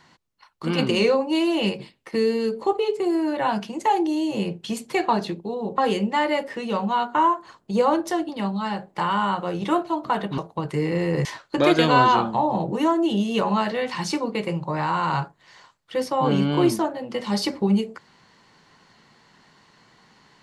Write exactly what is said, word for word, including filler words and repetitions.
그게 음, 내용이 그 코비드랑 굉장히 비슷해가지고, 아, 옛날에 그 영화가 예언적인 영화였다. 막 이런 평가를 음, 받거든. 그때 맞아, 내가, 맞아. 어, 우연히 이 영화를 다시 보게 된 거야. 그래서 잊고 음, 있었는데 다시 보니까